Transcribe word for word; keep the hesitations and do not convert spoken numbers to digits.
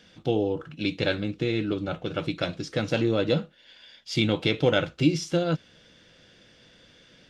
por literalmente los narcotraficantes que han salido allá, sino que por artistas